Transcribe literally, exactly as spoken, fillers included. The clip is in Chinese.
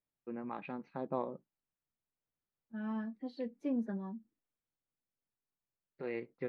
就能马上猜到了。啊，它是镜子吗？对，就